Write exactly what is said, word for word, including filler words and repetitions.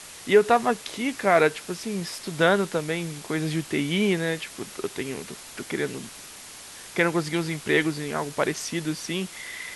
E eu tava aqui, cara, tipo assim, estudando também coisas de U T I, né? Tipo, eu tenho, tô, tô querendo, querendo conseguir uns empregos em algo parecido, assim.